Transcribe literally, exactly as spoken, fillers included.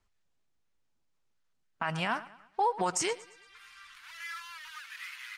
아니야? 어, 뭐지?